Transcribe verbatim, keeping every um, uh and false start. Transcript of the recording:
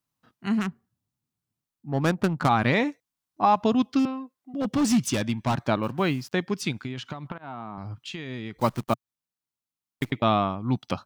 Mhm. Moment în care a apărut opoziția din partea lor. Băi, stai puțin, că ești cam prea... Ce e cu atâta luptă?